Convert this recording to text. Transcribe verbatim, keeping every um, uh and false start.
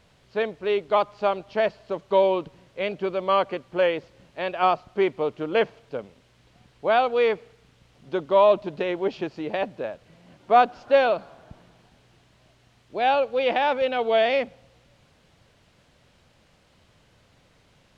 simply got some chests of gold into the marketplace and asked people to lift them. Well, we've, de Gaulle today wishes he had that. But still, well, we have in a way